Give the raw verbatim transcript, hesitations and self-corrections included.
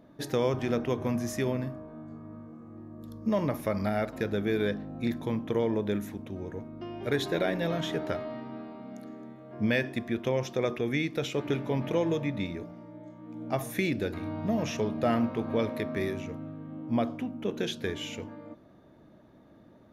Questa oggi è la tua condizione? Non affannarti ad avere il controllo del futuro, resterai nell'ansietà. Metti piuttosto la tua vita sotto il controllo di Dio. Affidagli non soltanto qualche peso, ma tutto te stesso.